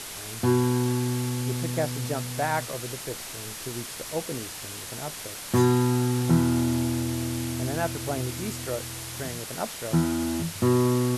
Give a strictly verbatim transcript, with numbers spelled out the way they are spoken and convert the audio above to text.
Your pick has to jump back over the fifth string to reach the opening string with an upstroke. And then after playing the E string with an upstroke,